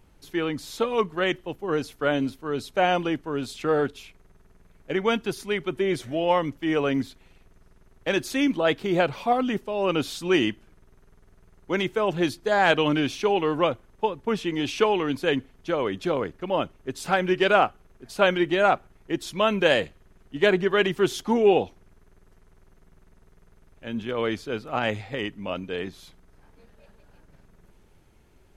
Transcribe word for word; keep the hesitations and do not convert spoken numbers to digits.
was feeling so grateful for his friends, for his family, for his church. And he went to sleep with these warm feelings. And it seemed like he had hardly fallen asleep when he felt his dad on his shoulder, run, pushing his shoulder and saying, Joey, Joey, come on, it's time to get up. It's time to get up. It's Monday. You got to get ready for school. And Joey says, I hate Mondays.